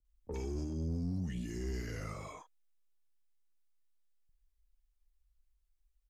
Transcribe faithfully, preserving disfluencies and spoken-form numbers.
Oh yeah.